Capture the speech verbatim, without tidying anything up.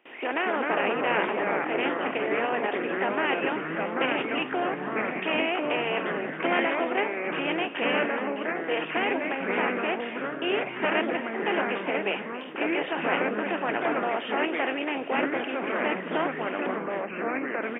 para ir a la conferencia que dio el artista Mario, les explico que eh, todas las obras tienen que dejar un mensaje y se representa lo que se ve, lo que ellos ven. Entonces, bueno, cuando yo intervine en cuarto, quinto y sexto, bueno, cuando yo intervine